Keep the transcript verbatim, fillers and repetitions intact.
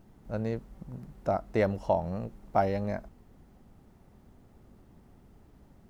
อันนี้เตรียมของไปยังเนี่ย